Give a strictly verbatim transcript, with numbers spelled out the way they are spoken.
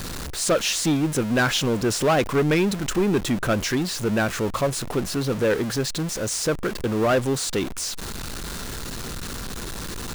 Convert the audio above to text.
Such seeds of national dislike remained between the two countries, the natural consequences of their existence as separate and rival states.